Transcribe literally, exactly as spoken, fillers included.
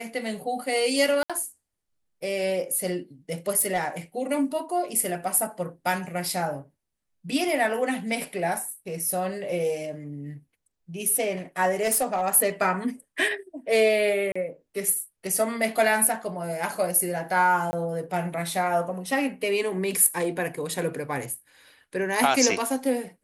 este menjunje de hierbas, eh, se- después se la escurre un poco y se la pasa por pan rallado. Vienen algunas mezclas que son, eh, dicen aderezos a base de pan, eh, que, s- que son mezcolanzas como de ajo deshidratado, de pan rallado, como que ya te viene un mix ahí para que vos ya lo prepares. Pero una vez Ah, que lo sí. pasaste